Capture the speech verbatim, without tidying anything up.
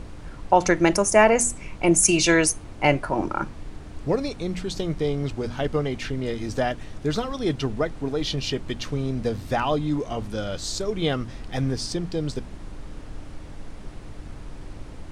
altered mental status, and seizures and coma. One of the interesting things with hyponatremia is that there's not really a direct relationship between the value of the sodium and the symptoms that